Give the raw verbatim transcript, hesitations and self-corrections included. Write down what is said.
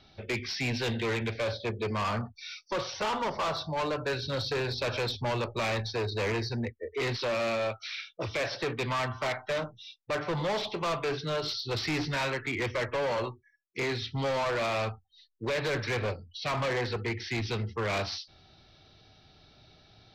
peak season during the festive demand. For some of our smaller businesses, such as small appliances, there is, an, is a, a festive demand factor. But for most of our business, the seasonality, if at all, is more uh, weather driven. Summer is a big season for us.